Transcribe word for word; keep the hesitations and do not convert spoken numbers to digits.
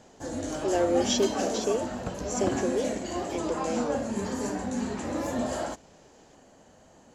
La Roche-Posay, Cetrimide, and Dermale.